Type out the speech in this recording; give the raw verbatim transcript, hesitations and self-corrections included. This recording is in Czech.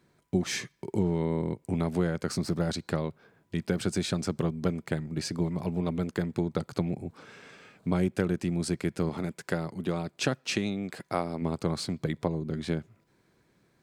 už uh, unavuje, tak jsem si právě říkal, to je přeci šance pro Bandcamp. Když si koupíme album na Bandcampu, tak tomu majiteli té muziky to hnedka udělá čačing a má to na svém PayPalu, takže